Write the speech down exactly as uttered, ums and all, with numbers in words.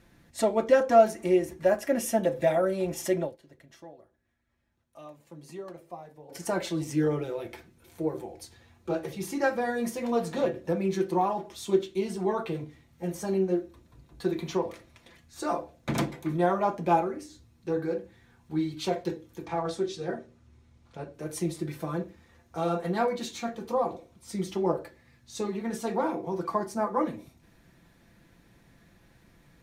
So what that does is that's going to send a varying signal to the controller uh, from zero to five volts. It's actually zero to like four volts. But if you see that varying signal, that's good. That means your throttle switch is working and sending the to the controller. So we've narrowed out the batteries. They're good. We checked the, the power switch there. That, that seems to be fine. Uh, and now we just checked the throttle. It seems to work. So you're going to say, wow, well, the cart's not running.